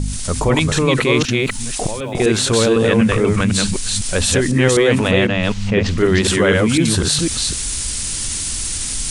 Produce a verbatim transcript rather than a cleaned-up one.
According to location, quality of the soil and improvements, a certain area of land has various right of uses.